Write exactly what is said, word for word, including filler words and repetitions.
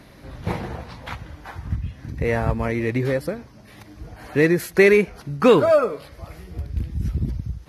এয়া আমাৰ ৰেডি হৈ আছে ৰেডি ষ্টেডি গো